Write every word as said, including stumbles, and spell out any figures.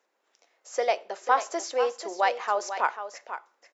Select the fastest way to White House Park.